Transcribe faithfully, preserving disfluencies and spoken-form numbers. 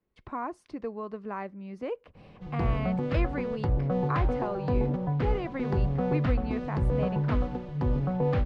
Pass to the world of live music, and every week I tell you that every week we bring you a fascinating conversation.